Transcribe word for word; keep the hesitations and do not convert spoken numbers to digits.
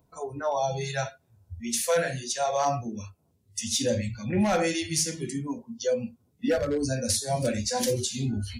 kawona wabeera ekifaananyi ekyabambuwa tekirabika mulimu abeera ebisembe tulina okugjamu eri abalowooza nga soyambala ekyambalo kirimu